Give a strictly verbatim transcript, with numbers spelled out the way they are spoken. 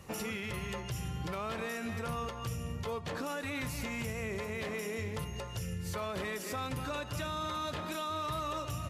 नरेंद्र पोखरी सिए सहे शंख चक्र